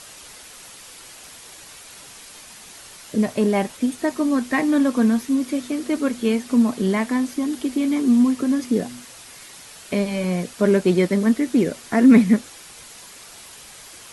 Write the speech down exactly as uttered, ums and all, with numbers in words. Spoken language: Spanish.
Bueno, el artista como tal no lo conoce mucha gente porque es como la canción que tiene muy conocida, eh, por lo que yo tengo entendido, al menos.